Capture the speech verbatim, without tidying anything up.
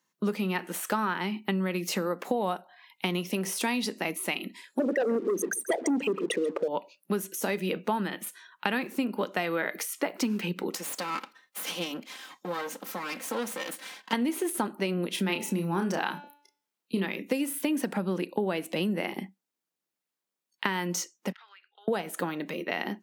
looking at the sky and ready to report anything strange that they'd seen. What the government was expecting people to report was Soviet bombers. I don't think what they were expecting people to start seeing was flying saucers. And this is something which makes me wonder, you know, these things have probably always been there. And they're probably always going to be there.